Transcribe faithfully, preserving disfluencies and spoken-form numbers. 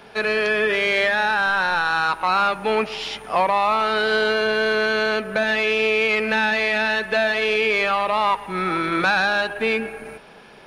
الرياح بشرا بين يدي رحمتك